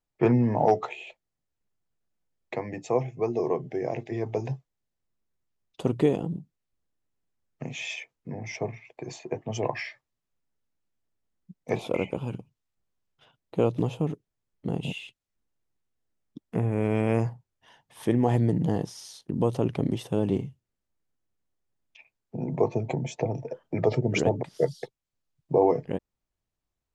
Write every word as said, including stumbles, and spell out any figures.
فيلم عوكل كان بيتصور في بلدة أوروبية، عارف إيه هي البلدة؟ تركيا. مش اتناشر تس... اتناشر عشرة. اسأل. أسألك آخر كده اتناشر. ماشي. آه. فيلم واحد من الناس البطل كان بيشتغل ايه؟ البطل كان بيشتغل البطل كان بيشتغل بواب. ركز. بواب. ركز.